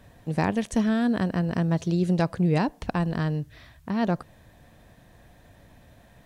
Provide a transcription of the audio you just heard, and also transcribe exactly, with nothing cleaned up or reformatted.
verder te gaan en, en, en met het leven dat ik nu heb. En, en ah, dat ik